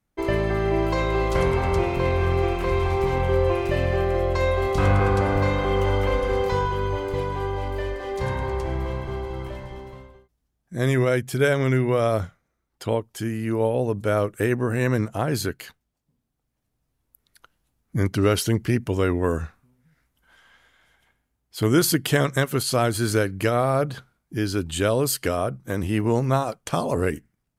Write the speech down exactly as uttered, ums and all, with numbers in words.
Anyway, today I'm going to uh, talk to you all about Abraham and Isaac. Interesting people they were. So this account emphasizes that God is a jealous God, and he will not tolerate